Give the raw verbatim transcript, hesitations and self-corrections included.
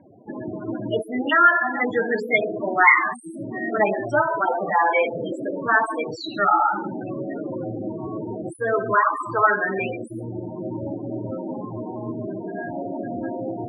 It's not one hundred percent glass. What I don't like about it is the plastic straw. So glass Starburst makes